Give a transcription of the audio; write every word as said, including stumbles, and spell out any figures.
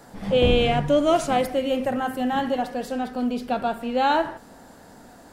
eh, a todos a este Día Internacional de las Personas con Discapacidad.